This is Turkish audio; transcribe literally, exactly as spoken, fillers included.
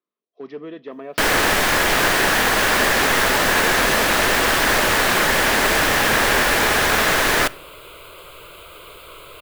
Hoca böyle cama yaslanıyor.